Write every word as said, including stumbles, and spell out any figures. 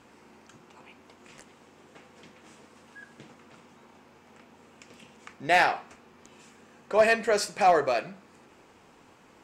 Now, go ahead and press the power button.